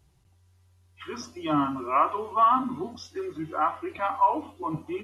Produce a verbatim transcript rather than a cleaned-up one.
Christian Radovan wuchs in Südafrika auf und ging